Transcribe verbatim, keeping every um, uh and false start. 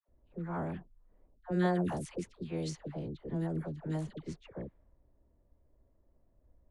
Kimbrara, a man about sixty years of age and a member of the Methodist Church.